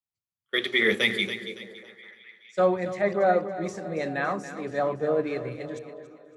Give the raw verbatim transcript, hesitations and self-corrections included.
Great to be here. Thank you. Thank you. Thank you. So Integra recently announced the availability of the industry